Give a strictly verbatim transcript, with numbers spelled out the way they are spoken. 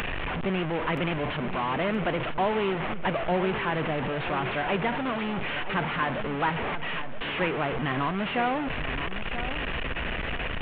I've been able I've been able to broaden, but it's always I've always had a diverse roster. I definitely have had less straight white men on the show.